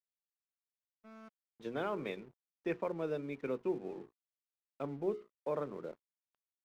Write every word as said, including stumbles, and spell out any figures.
Generalment té forma de microtúbul, embut o ranura.